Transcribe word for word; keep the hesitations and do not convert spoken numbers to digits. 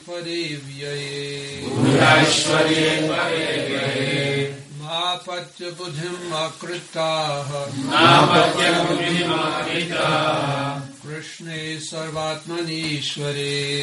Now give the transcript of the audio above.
Parevyaye Bhurashwarye Parevyaye Mapatya buddhim akritaha Mapatya buddhim akritaha Krishne sarvatmani ishvare